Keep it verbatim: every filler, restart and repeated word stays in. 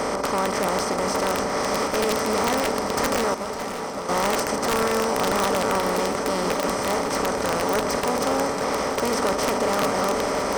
contrasting and stuff. If you haven't, I don't know, the last tutorial on how to um, make the effects with the elliptical tool, please go check it out.